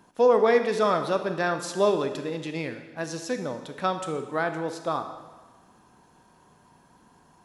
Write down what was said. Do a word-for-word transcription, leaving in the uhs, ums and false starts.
Fuller waved his arms up and down slowly to the engineer as a signal to come to a gradual stop.